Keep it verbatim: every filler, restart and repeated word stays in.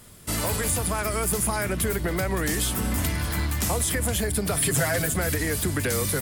Ook eens, dat waren Earth and Fire natuurlijk met Memories. Hans Schiffers heeft een dagje vrij en heeft mij de eer toebedeeld.